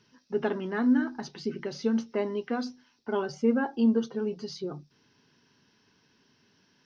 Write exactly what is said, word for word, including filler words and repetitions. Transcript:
determinant-ne especificacions tècniques per a la seva industrialització.